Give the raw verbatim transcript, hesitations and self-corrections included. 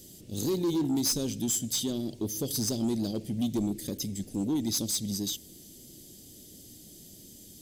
relayer le message de soutien aux forces armées de la République démocratique du Congo et des sensibilisations